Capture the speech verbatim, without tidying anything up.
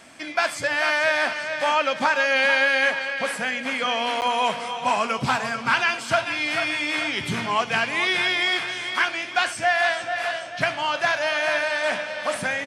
این بسه بالو پره حسینی و بالو پره منم شدی تو مادری همین بسه که مادر حسین